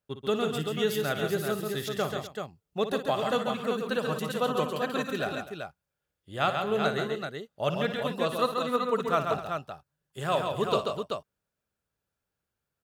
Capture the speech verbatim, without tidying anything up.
ନୂତନ GPS navigation system ମୋତେ ପାହାଡ଼ଗୁଡ଼ିକ ଭିତରେ ହଜିଯିବାରୁ ରକ୍ଷା କରିଥିଲା। ୟା ତୁଳନାରେ ଅନ୍ୟଟିକୁ କସରତ କରିବାକୁ ପଡ଼ିଥାନ୍ତା। ଏହା ଅଦ୍ଭୁତ।